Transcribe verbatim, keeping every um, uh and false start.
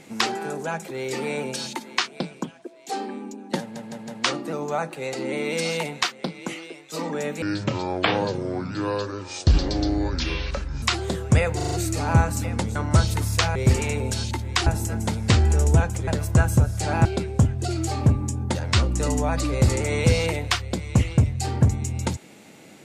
No te voy a creer, ya no, no, no, no te voy a querer. Tu bebé me buscas, me llamas y sabes. Hasta mí no te voy a creer, estás atrás. Ya no te voy a querer.